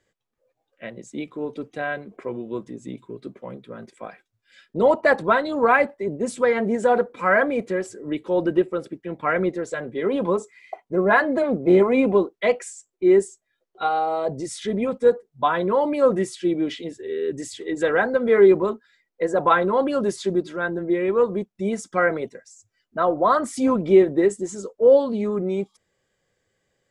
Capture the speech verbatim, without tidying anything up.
n is equal to ten, probability is equal to zero point two five. Note that when you write it this way, and these are the parameters, recall the difference between parameters and variables, the random variable x is uh, distributed, binomial distribution is, uh, is a random variable, is a binomial distributed random variable with these parameters. Now, once you give this, this is all you need